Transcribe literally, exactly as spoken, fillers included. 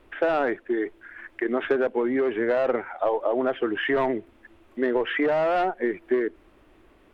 Este, que no se haya podido llegar a, a una solución negociada, este,